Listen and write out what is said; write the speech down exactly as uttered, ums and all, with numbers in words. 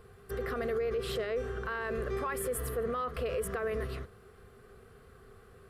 It's becoming a real issue. Um, the prices for the market is going